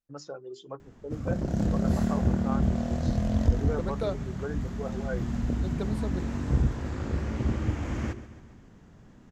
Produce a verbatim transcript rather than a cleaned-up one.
مثلًا رسومات مختلفة وأنا باحاول أحطها عندي في النُص، فدي بقت طب برضه أنت بالنسبة لي اللي هو هواية. أنت مثلًا بت